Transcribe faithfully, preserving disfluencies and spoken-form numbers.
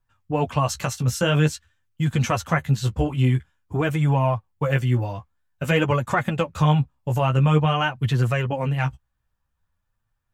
world-class customer service. You can trust Kraken to support you, whoever you are, wherever you are. Available at kraken dot com or via the mobile app, which is available on the app